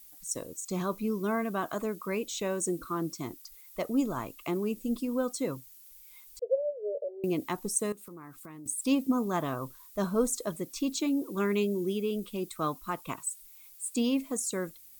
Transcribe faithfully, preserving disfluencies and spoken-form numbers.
episodes to help you learn about other great shows and content that we like, and we think you will too. Today we're airing an episode from our friend Steve Miletto, the host of the Teaching, Learning, Leading K twelve podcast. Steve has served